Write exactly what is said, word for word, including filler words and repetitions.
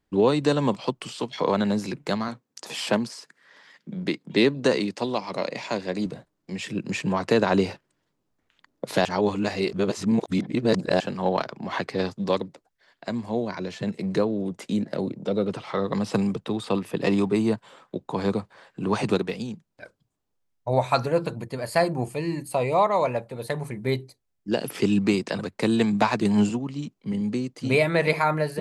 الواي ده لما بحطه الصبح وانا نازل الجامعة في الشمس، بي- بيبدأ يطلع رائحة غريبة مش ال- مش المعتاد عليها. فهو لا هيبقى بس بيبقى عشان هو محاكاة ضرب، أم هو علشان الجو تقيل قوي، درجة الحرارة مثلا بتوصل في القليوبية والقاهرة لواحد وأربعين. هو حضرتك بتبقى سايبه في السيارة ولا بتبقى سايبه في البيت؟ لا، في البيت، أنا بتكلم بعد نزولي من بيتي. بيعمل ريحة عاملة